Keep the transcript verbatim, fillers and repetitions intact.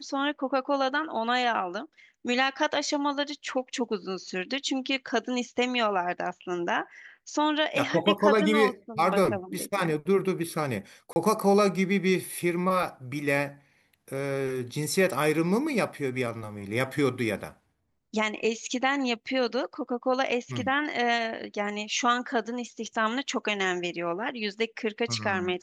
Sonra Coca-Cola'dan onay aldım. Mülakat aşamaları çok çok uzun sürdü. Çünkü kadın istemiyorlardı aslında. Sonra e Ya hadi Coca-Cola kadın gibi, olsun pardon bakalım bir dediler. saniye, dur dur bir saniye. Coca-Cola gibi bir firma bile e, cinsiyet ayrımı mı yapıyor bir anlamıyla? Yapıyordu ya da. Yani eskiden yapıyordu. Coca-Cola Hı, eskiden e, yani şu an kadın istihdamına çok önem veriyorlar. Yüzde kırka hı, çıkarmaya